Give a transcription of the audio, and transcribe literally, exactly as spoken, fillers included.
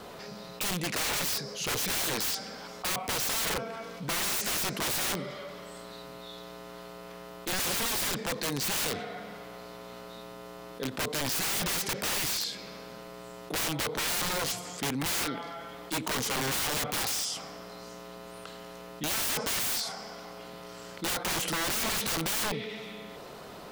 indicadores sociales a pesar de esta situación. Imaginemos el potencial, el potencial de este país cuando podamos firmar y consolidar la paz. Y esa paz la construiremos también